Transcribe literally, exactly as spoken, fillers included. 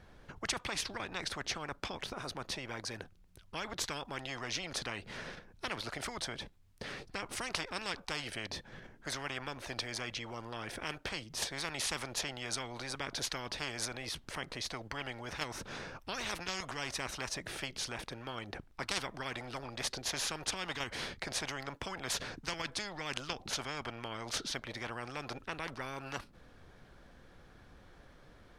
which I've placed right next to a china pot that has my tea bags in. I would start my new regime today, and I was looking forward to it. Now, frankly, unlike David, who's already a month into his A G one life, and Pete, who's only seventeen years old, he's about to start his, and he's frankly still brimming with health, I have no great athletic feats left in mind. I gave up riding long distances some time ago, considering them pointless, though I do ride lots of urban miles simply to get around London, and I run.